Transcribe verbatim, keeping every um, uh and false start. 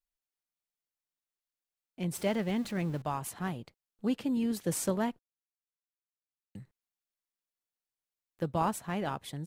Instead of entering the boss height, we can use the select. The boss height options